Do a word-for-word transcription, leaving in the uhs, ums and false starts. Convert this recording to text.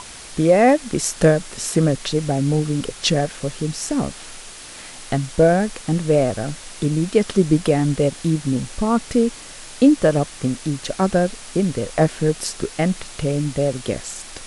Pierre disturbed the symmetry by moving a chair for himself, and Berg and Vera immediately began their evening party, interrupting each other in their efforts to entertain their guest.